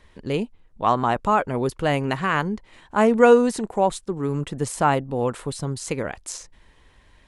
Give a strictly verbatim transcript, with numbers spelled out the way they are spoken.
While my partner was playing the hand, I rose and crossed the room to the sideboard for some cigarettes.